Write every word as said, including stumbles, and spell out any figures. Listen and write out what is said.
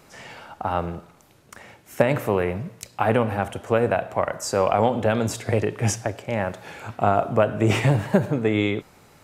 Um, thankfully, I don't have to play that part, so I won't demonstrate it because I can't. Uh, but the the